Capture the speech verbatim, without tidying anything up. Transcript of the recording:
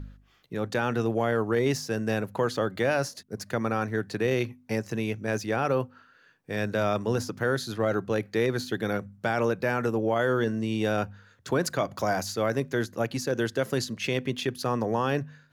you know, down to the wire race. And then, of course, our guest that's coming on here today, Anthony Mazziato, and uh, Melissa Paris' rider, Blake Davis, are going to battle it down to the wire in the uh, Twins Cup class. So I think there's, like you said, there's definitely some championships on the line.